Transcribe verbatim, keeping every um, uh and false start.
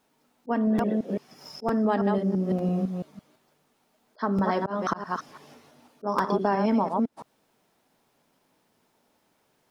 วันวันวันหนึ่งทำอะไรบ้างคะลองอธิบายให้หมอ